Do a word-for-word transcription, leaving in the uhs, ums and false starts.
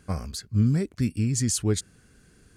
Make the easy switch